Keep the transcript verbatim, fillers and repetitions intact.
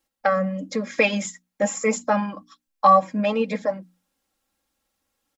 um, to face the system of many different